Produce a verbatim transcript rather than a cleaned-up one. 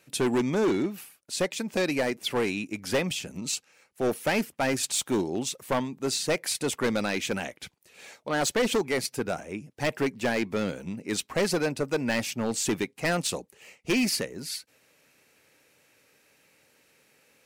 to remove Section thirty-eight point three exemptions for faith-based schools from the Sex Discrimination Act. Well, our special guest today, Patrick J. Byrne, is president of the National Civic Council. He says